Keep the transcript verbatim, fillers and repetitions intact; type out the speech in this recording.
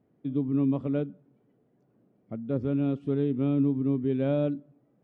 بن مخلد حدثنا سليمان بن بلال